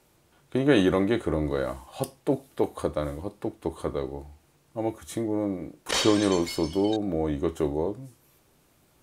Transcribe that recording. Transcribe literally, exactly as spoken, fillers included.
그러니까 이런 게 그런 거야. 헛똑똑하다는 거, 헛똑똑하다고. 아마 그 친구는 국회의원으로서도 뭐 이것저것